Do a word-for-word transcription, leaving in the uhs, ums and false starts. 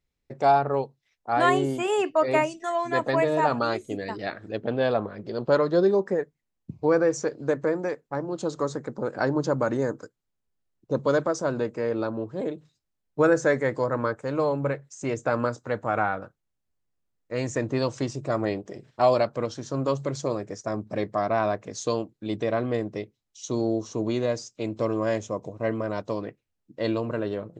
carro, No, ahí ahí sí, porque ahí es, no va una depende de la fuerza máquina física. ya, depende de la máquina. Pero yo digo que puede ser, depende, hay muchas cosas que puede- hay muchas variantes. Que puede pasar de que la mujer puede ser que corra más que el hombre si está más preparada en sentido físicamente. Ahora, pero si son dos personas que están preparadas, que son literalmente su, su vida es en torno a eso, a correr maratones, el hombre le lleva la